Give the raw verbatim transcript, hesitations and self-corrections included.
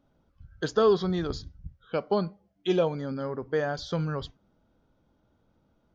Estados Unidos, Japón y la Unión Europea son los